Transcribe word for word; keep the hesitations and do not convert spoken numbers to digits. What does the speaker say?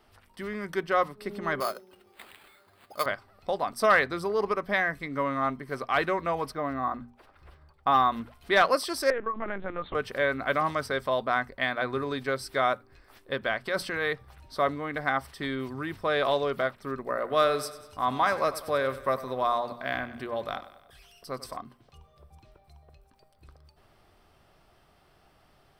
doing a good job of kicking my butt. Okay, hold on. Sorry, there's a little bit of panicking going on because I don't know what's going on. Um, yeah, let's just say I broke my Nintendo Switch and I don't have my save file back, and I literally just got it back yesterday, so I'm going to have to replay all the way back through to where I was on my Let's Play of Breath of the Wild and do all that. So that's fun.